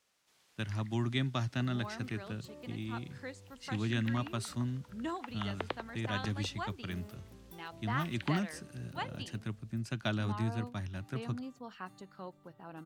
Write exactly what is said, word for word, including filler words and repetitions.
तर हा board game पाहताना Warm लक्षात grilled येतं, chicken and hot, की crisp, refreshing शिवजन्मापासून greens. Nobody a, does a summer ते style like राज्याभिषेकापर्यंत Wendy's. Now किंवा that's एकूणच better. अ, Wendy's. छत्रपतींचा कालावधी जर Tomorrow, पाहिला तर फक्त families will have to cope without a